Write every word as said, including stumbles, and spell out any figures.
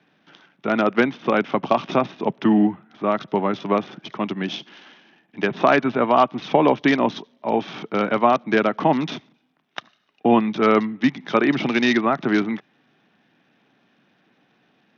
deine Adventszeit verbracht hast, ob du sagst, boah, weißt du was, ich konnte mich in der Zeit des Erwartens voll auf den aus, auf, äh, erwarten, der da kommt. Und ähm, wie gerade eben schon René gesagt hat, wir sind